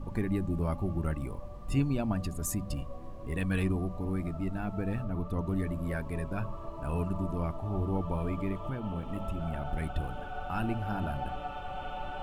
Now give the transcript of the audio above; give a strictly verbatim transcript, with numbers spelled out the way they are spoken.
ũkĩrĩria thutha wa kũgurario. Timu ya Manchester City ĩremereirwo gũkorwo ĩgĩthiĩ na mbere na gũtongoria ligi ya Ngeretha na ũũ nĩ thutha wa kũhũrwo bao igĩrĩ kwa ĩmwe nĩ timu ya Brighton. Erling Haaland